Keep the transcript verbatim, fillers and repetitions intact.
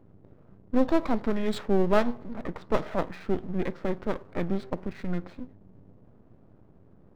Local companies who want export help should be excited at this opportunity.